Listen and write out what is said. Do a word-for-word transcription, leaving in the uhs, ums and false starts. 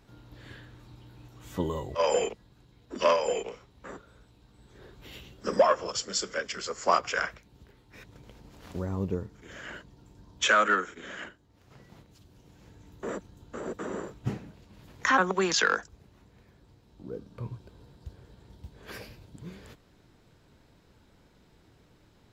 Flo. Oh, Flo. The Marvelous Misadventures of Flapjack. Rounder. Chowder. Carlweezer. Redbone.